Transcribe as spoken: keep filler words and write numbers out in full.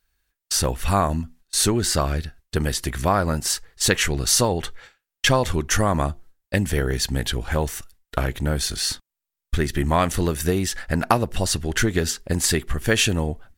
self-harm, suicide, domestic violence, sexual assault, childhood trauma, and various mental health diagnoses. Please be mindful of these and other possible triggers and seek professional